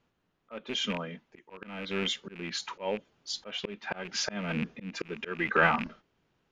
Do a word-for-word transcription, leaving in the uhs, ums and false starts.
Additionally, the organizers released twelve specially tagged salmon into the Derby ground.